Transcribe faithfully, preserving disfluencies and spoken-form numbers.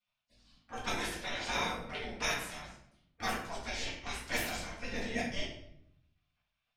Portava separejado, blindazos, per protegir les peces d'artilleria i